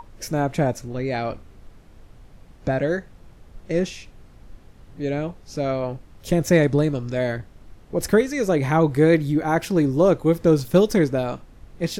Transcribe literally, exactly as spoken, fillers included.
Snapchat's layout better-ish, you know? So, can't say I blame them there. What's crazy is like how good you actually look with those filters though. It's